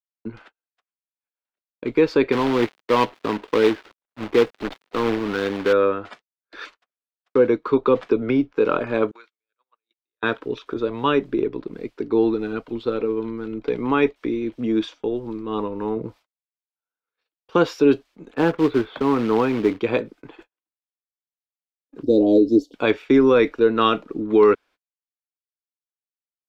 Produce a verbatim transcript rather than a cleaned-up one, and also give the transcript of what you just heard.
I guess I can always stop someplace and get some stone and uh, try to cook up the meat that I have with apples, because I might be able to make the golden apples out of them, and they might be useful. I don't know. Plus, the apples are so annoying to get that I just I feel like they're not worth